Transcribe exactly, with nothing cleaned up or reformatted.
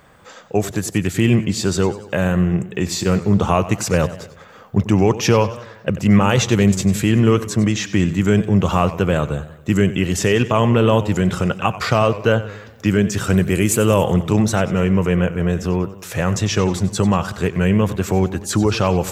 Oft jetzt bei den Filmen ist ja so, ähm, ist ja ein Unterhaltungswert. Und du willst ja, die meisten, wenn sie einen Film schauen zum Beispiel, die wollen unterhalten werden. Die wollen ihre Seele baumeln lassen, die wollen können abschalten, die wollen sich können berieseln lassen. Und darum sagt man immer, wenn man, wenn man so Fernsehshows und so macht, redet man immer davon, den Zuschauer